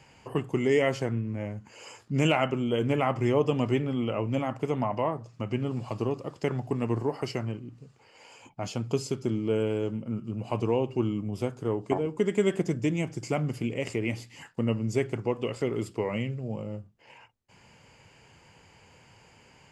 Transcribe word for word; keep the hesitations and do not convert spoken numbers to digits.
نروح الكلية عشان آه، نلعب ال- نلعب رياضة ما بين ال... او نلعب كده مع بعض ما بين المحاضرات اكتر ما كنا بنروح عشان ال... عشان قصة ال- المحاضرات والمذاكرة وكده وكده كده كانت الدنيا بتتلم في الآخر يعني كنا بنذاكر برضو آخر أسبوعين و...